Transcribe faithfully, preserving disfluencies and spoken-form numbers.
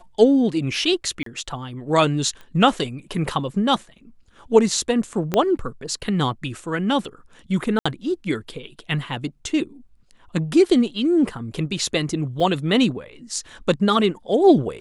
old in Shakespeare's time runs, "Nothing can come of nothing." What is spent for one purpose cannot be for another. You cannot eat your cake and have it too. A given income can be spent in one of many ways, but not in all ways